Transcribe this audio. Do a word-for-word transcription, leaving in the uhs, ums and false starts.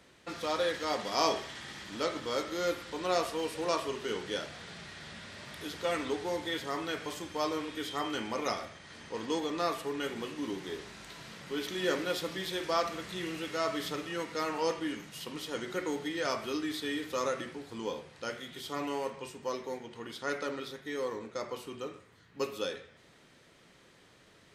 चारे का भाव लगभग पंद्रह सौ सोलह सौ रुपये हो गया। इस कारण लोगों के सामने पशुपालन के सामने मर रहा है और लोग अनाज छोड़ने को मजबूर हो गए। तो इसलिए हमने सभी से बात रखी, उनसे कहा भाई सर्दियों के कारण और भी समस्या विकट हो गई है, आप जल्दी से ये चारा डिपो खुलवाओ ताकि किसानों और पशुपालकों को थोड़ी सहायता मिल सके और उनका पशुधन बच जाए।